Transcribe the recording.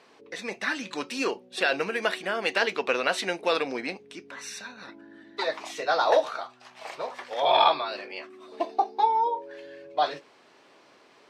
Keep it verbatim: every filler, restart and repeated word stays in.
Es metálico, tío. O sea, no me lo imaginaba metálico. Perdonad si no encuadro muy bien. ¡Qué pasada! Será la hoja, ¿no? ¡Oh, madre mía! Vale.